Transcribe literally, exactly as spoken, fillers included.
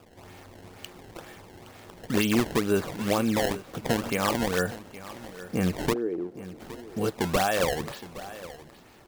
the use of this one volt potentiometer in series with the diodes